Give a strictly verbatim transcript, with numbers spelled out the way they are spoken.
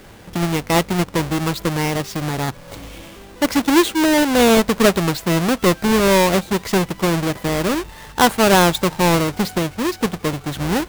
κλινιακά την εκπομπή μας στο Μέρα σήμερα. Θα ξεκινήσουμε με το πρώτο μας θέμα, το οποίο έχει εξαιρετικό ενδιαφέρον, αφορά στο χώρο της τέχνης και του πολιτισμού.